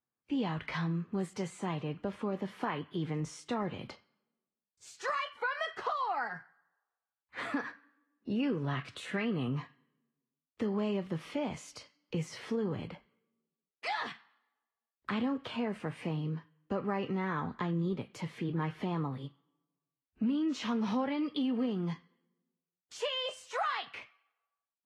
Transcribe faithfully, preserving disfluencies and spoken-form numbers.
The outcome was decided before the fight even started. Strike from the core! You lack training. The way of the fist is fluid. Gah! I don't care for fame, but right now I need it to feed my family. Min Changhoren I Wing. Chi strike!